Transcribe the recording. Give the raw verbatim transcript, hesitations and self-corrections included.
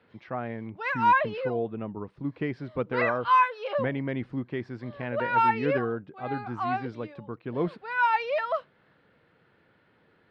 and try and Where to control you? the number of flu cases, but there Where are, are many, many flu cases in Canada Where every year. You? There are Where other diseases like tuberculosis. Where